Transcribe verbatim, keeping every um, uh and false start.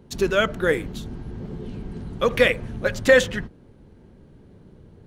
to the upgrades. Okay, let's test your